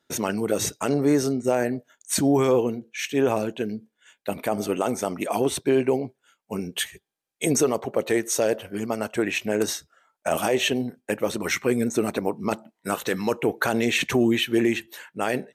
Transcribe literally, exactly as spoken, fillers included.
Mal nur das Anwesensein, Zuhören, Stillhalten. Dann kam so langsam die Ausbildung. Und in so einer Pubertätszeit will man natürlich Schnelles erreichen, etwas überspringen, so nach dem, nach dem Motto, kann ich, tue ich, will ich. Nein,